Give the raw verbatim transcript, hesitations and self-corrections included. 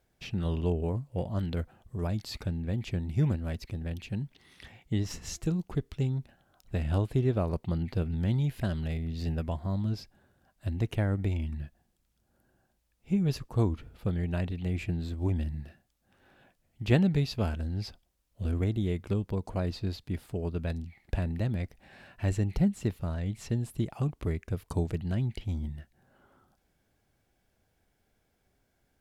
international law or under rights convention, human rights convention, is still crippling the healthy development of many families in the Bahamas and the Caribbean. Here is a quote from United Nations Women. Gender-based violence, already a global crisis before the ban- pandemic, has intensified since the outbreak of COVID nineteen.